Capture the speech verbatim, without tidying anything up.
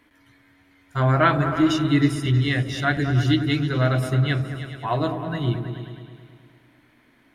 Тавара мӗнле ҫитерессене, ҫакӑн ӗҫе тең кӑларассене палӑртнӑ-и?